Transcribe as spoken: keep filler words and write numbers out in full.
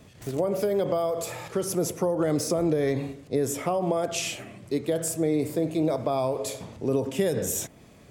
There's one thing about Christmas Program Sunday is how much it gets me thinking about little kids.